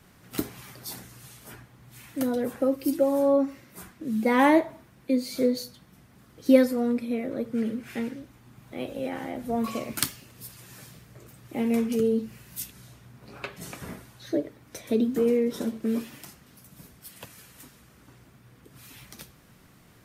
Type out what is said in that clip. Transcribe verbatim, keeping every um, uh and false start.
Another Pokeball. That is just, he has long hair like me. And I, yeah, I have long hair. Energy. It's like a teddy bear or something.